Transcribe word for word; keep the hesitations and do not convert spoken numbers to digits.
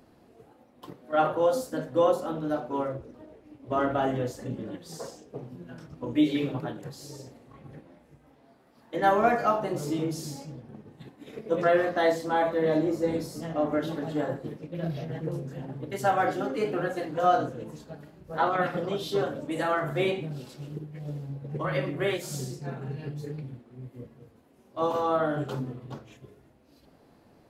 for a cause that goes onto the core of our values and beliefs of being maka-Diyos. And our world often seems to prioritize materialism over spirituality. It is our duty to rekindle our connection with our faith or embrace or